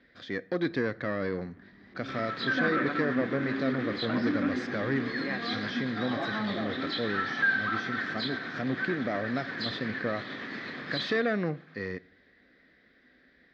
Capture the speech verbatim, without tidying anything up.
שיהיה עוד יותר יקר היום. ככה התחושה היא בקרב הרבה מאיתנו, ואנחנו רואים את זה גם בסקרים, אנשים לא מצליחים לגמור את החודש, מרגישים חנוק, חנוקים בארנק, מה שנקרא. קשה לנו.